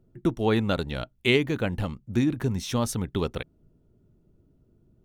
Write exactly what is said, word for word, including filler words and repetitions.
ട്ടുപോയെന്നറിഞ്ഞ് ഏകകണ്ഠം ദീർഘനിശ്വാസമിട്ടുവത്രേ